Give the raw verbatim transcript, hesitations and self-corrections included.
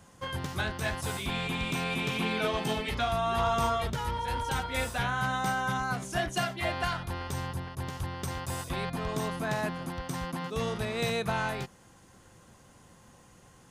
Ma il pezzo di lo vomitò, senza pietà, senza pietà. E profeta, dove vai?